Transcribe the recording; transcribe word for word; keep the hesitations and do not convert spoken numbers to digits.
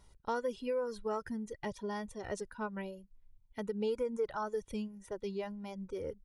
All the heroes welcomed Atalanta as a comrade, and the maiden did all the things that the young men did.